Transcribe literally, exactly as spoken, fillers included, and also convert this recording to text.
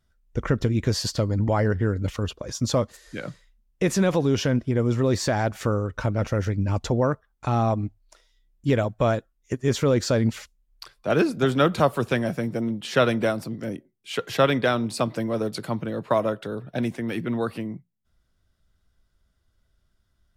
the crypto ecosystem and why you're here in the first place. And so yeah. it's an evolution. You know, it was really sad for Compound Treasury not to work, um, you know, but it, it's really exciting. That is, there's no tougher thing, I think, than shutting down something, sh- shutting down something, whether it's a company or a product or anything that you've been working